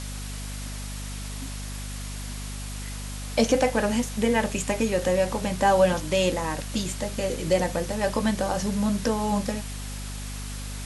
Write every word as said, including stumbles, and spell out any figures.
Es que te acuerdas del artista que yo te había comentado, bueno, de la artista que, de la cual te había comentado hace un montón, que